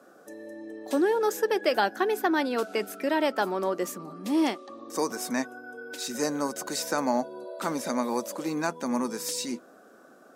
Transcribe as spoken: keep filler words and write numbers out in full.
この世のすべてが神様によって作られたものですもんね。そうですね。自然の美しさも神様がお作りになったものですし、